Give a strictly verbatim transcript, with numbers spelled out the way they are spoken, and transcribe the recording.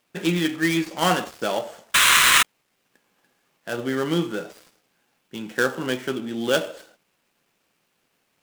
eighty degrees on itself as we remove this. Being careful to make sure that we lift